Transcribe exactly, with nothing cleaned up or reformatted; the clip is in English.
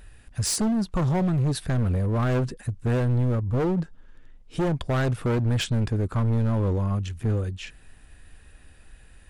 As soon as Pahom and his family arrived at their new abode, he applied for admission into the commune of a large village.